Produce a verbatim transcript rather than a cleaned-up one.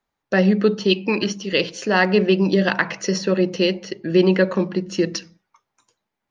Bei Hypotheken ist die Rechtslage wegen ihrer Akzessorität weniger kompliziert.